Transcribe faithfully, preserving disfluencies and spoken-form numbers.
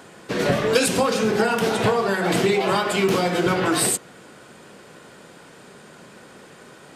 This portion of the Crown Prince program is being brought to you by the number